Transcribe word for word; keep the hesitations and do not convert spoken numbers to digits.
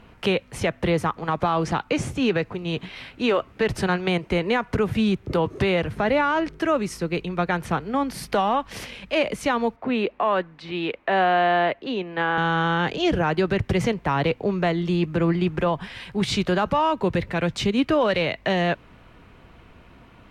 che si è presa una pausa estiva e quindi io personalmente ne approfitto per fare altro, visto che in vacanza non sto, e siamo qui oggi eh, in, uh, in radio per presentare un bel libro, un libro uscito da poco per Carocci Editore, eh,